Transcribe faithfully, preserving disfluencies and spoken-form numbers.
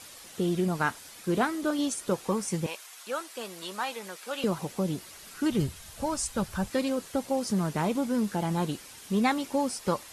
ているのがグランドイーストコースで よんてんに マイルの距離を誇り、フルコースとパトリオットコースの大部分からなり、南コースと